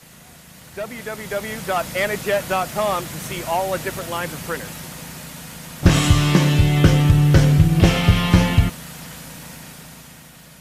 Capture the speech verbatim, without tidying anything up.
w w w dot anajet dot com to see all the different lines of printers.